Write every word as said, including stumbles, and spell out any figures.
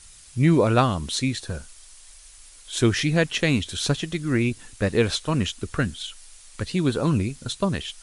New alarm seized her. So she had changed to such a degree that it astonished the prince, but he was only astonished.